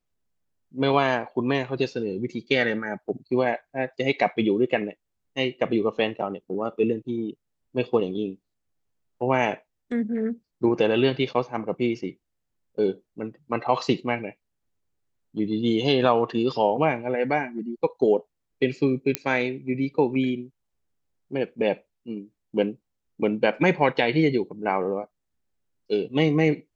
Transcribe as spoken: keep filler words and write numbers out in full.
ไม่ว่าคุณแม่เขาจะเสนอวิธีแก้อะไรมาผมคิดว่าถ้าจะให้กลับไปอยู่ด้วยกันเนี่ยให้กลับไปอยู่กับแฟนเก่าเนี่ยผมว่าเป็นเรื่องที่ไม่ควรอย่างยิ่งเพราะว่าอือฮึดูแต่ละเรื่องที่เขาทำกับพี่สิเออมันมันท็อกซิกมากนะอยู่ดีๆให้เราถือของบ้างอะไรบ้างอยู่ดีก็โกรธเป็นฟืนเป็นไฟอยู่ดีก็วีนแบบแบบอืมเหมือนเหมือนแบบไม่พอใจที่จะอยู่กับเราหรือว่าเออไม่ไม่